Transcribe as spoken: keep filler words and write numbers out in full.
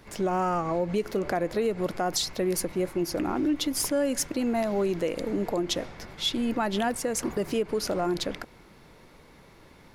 la obiectul care trebuie purtat și trebuie să fie funcționabil, ci să exprime o idee, un concept. Și imaginația să fie pusă la încercare.